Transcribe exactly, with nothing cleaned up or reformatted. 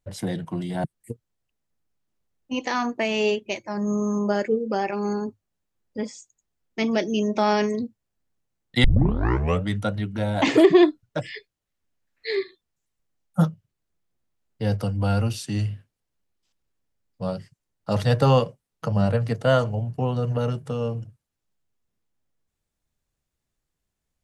selain kuliah. Kita sampai kayak tahun baru bareng, terus main badminton. Iya, badminton juga. Ya tahun baru sih. Wah, harusnya tuh kemarin kita ngumpul tahun baru tuh.